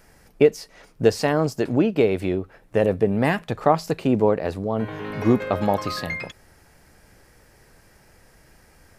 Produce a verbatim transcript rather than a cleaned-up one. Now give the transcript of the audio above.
It's the sounds that we gave you that have been mapped across the keyboard as one group of multi-sample.